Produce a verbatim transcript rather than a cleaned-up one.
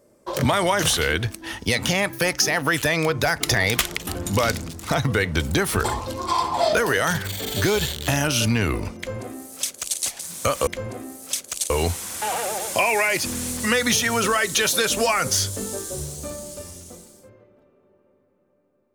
My wife said, "You can't fix everything with duct tape." But I beg to differ. There we are. Good as new. Uh-oh. Oh. All right. Maybe she was right just this once.